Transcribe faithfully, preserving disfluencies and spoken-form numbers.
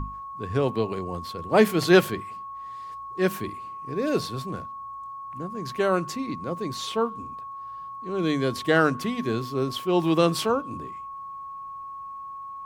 the hillbilly once said, life is iffy. Iffy. It is, isn't it? Nothing's guaranteed. Nothing's certain. The only thing that's guaranteed is that it's filled with uncertainty.